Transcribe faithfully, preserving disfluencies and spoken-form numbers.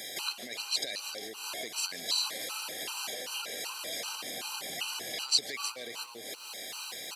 It's a big